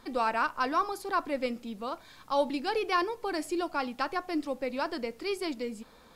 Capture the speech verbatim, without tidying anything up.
Doara a luat măsura preventivă a obligării de a nu părăsi localitatea pentru o perioadă de treizeci de zile.